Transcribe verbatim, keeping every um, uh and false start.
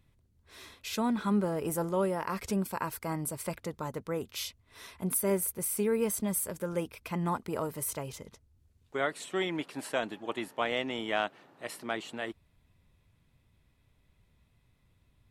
Sean Humber is a lawyer acting for Afghans affected by the breach and says the seriousness of the leak cannot be overstated. We are extremely concerned at what is by any uh, estimation a